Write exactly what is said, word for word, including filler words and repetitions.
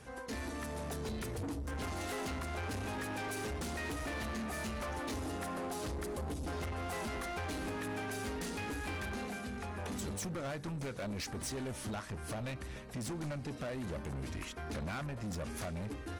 Zur Zubereitung wird eine spezielle flache Pfanne, die sogenannte Paella, benötigt. Der Name dieser Pfanne